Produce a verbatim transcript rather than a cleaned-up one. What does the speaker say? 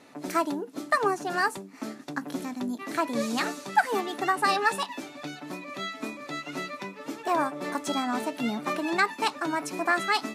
かりんと申します。お気軽にかりんやんとお呼びくださいませ。ではこちらのお席におかけになってお待ちください。